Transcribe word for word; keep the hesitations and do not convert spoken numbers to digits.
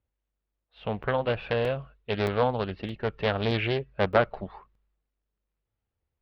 Son plan d'affaires est de vendre des hélicoptères légers à bas coût.